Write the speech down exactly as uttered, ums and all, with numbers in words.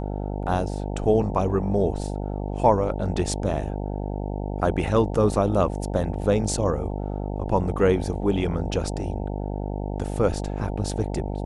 as, torn by remorse, horror, and despair, I beheld those I loved spend vain sorrow upon the graves of William and Justine, the first hapless victims